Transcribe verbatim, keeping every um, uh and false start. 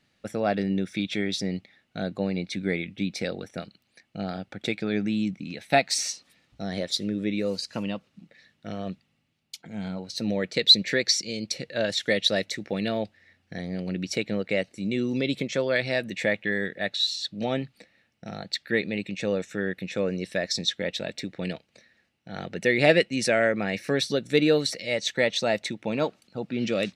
with a lot of the new features and uh, going into greater detail with them. Uh, particularly the effects. Uh, I have some new videos coming up um, uh, with some more tips and tricks in t uh, Scratch Live two point oh. And I'm going to be taking a look at the new MIDI controller I have, the Traktor X one. Uh, it's a great MIDI controller for controlling the effects in Scratch Live two point oh. Uh, but there you have it. These are my first look videos at Scratch Live two point oh. Hope you enjoyed.